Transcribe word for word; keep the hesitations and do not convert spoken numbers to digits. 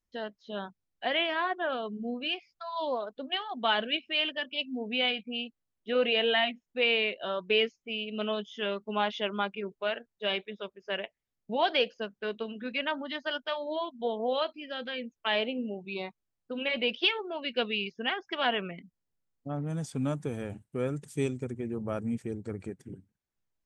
अच्छा अच्छा। अरे यार, मूवीज तो तुमने वो बारहवीं फेल करके एक मूवी आई थी जो रियल लाइफ पे बेस्ड थी, मनोज अ, कुमार शर्मा के ऊपर, जो आईपीएस ऑफिसर है। वो देख सकते हो तुम, क्योंकि ना मुझे ऐसा लगता है वो बहुत ही ज्यादा इंस्पायरिंग मूवी है। तुमने देखी है वो मूवी? कभी सुना है उसके बारे में? हाँ मैंने सुना तो है, ट्वेल्थ फेल करके, जो बारहवीं फेल करके थी।